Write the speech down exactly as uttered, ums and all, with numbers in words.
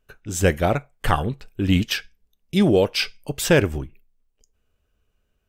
zegar, count, licz i watch, obserwuj.